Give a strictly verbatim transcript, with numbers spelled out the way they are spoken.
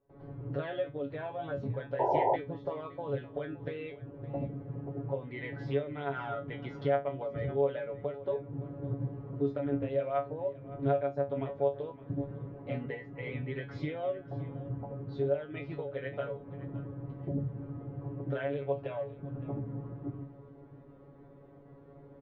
Tráiler volteaba en la cincuenta y siete justo abajo del puente con dirección a Tequisquiapan, Guamerú, el aeropuerto. Justamente ahí abajo, no alcancé a tomar foto, en, de, en dirección Ciudad de México, Querétaro. Tráiler volteado.